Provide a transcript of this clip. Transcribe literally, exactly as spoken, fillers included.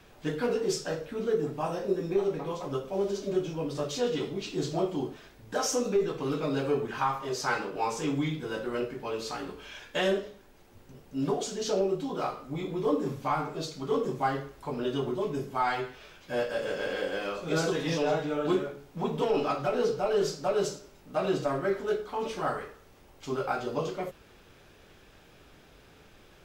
The is accumulated value in the middle because of the politics introduced by Mister Cheji, which is going to decimate the political level we have in Sino. When I say we, the Liberian people in Sino. And no sedition want to do that. We, we don't divide we don't divide community, we don't divide uh, uh, so institutions. We, we don't. That is that is that is that is directly contrary to the ideological